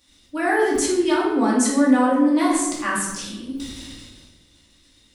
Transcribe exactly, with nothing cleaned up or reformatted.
"Where are the two young ones who are not in the nest?" asked he.